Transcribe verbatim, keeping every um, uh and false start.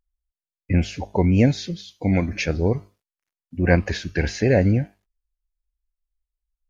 En sus comienzos como luchador, durante su tercer año.